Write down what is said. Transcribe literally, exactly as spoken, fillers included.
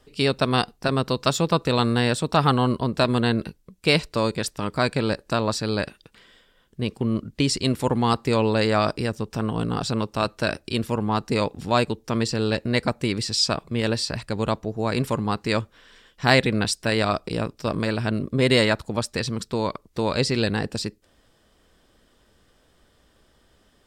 Jo tämä, tämä tota, sotatilanne ja sotahan on, on tämmöinen kehto oikeastaan kaikelle tällaiselle niin kuin disinformaatiolle ja, ja tota noina, sanotaan, että informaatiovaikuttamiselle negatiivisessa mielessä ehkä voidaan puhua informaatiohäirinnästä ja, ja tota, meillähän media jatkuvasti esimerkiksi tuo, tuo esille näitä sit